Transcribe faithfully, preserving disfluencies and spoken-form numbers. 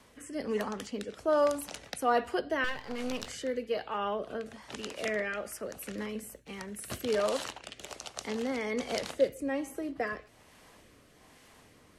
accident and we don't have a change of clothes. So I put that and I make sure to get all of the air out so it's nice and sealed. And then it fits nicely back